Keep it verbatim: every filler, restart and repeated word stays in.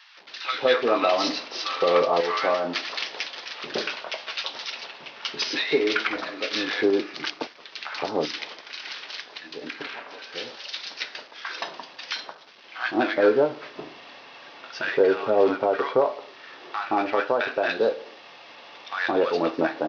totally unbalanced, so I will try and see and get into balance. Get into practice here. Right, there we go. So power inside the shot, and if I try to bend it, I get almost nothing.